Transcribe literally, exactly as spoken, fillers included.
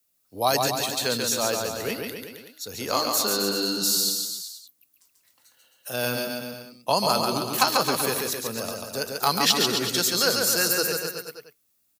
Why did you turn aside the drink? So he answers, um, Omar, our Mishnah that we've just learned says that